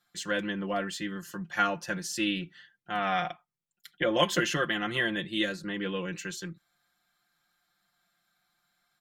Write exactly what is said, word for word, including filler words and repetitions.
Redmond, the wide receiver from Powell, Tennessee. Uh, you know, long story short, man, I'm hearing that he has maybe a little interest in